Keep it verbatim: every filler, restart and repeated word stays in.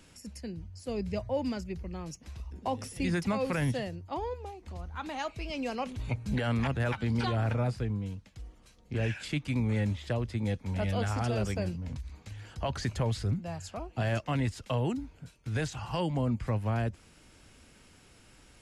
So the O must be pronounced oxytocin. Is it not French? Oh my God. I'm helping and you're not. You're not helping me. You're harassing me. You're cheeking me and shouting at me That's and hollering at me. Oxytocin. That's right. Uh, on its own, this hormone provides